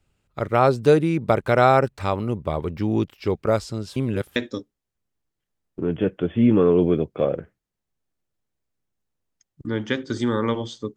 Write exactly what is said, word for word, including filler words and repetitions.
رازدٲری برقرار تھاونہٕ باوجوٗد، چوپڑا سٕنٛز ٹیٖم لیٚفٹیننٹ Non c'è Tosima, non lo puoi toccare. Non c'è Tosima, non lo posso toccare.